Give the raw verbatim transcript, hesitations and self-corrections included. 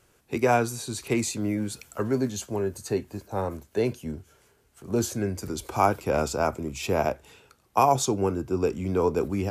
Hey guys, this is Casey Muse. I really just wanted to take the time to thank you for listening to this podcast, Avenue Chat. I also wanted to let you know that we have